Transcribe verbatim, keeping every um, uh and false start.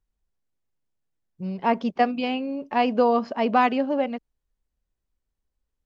Mm, aquí también hay dos, hay varios de Venezuela.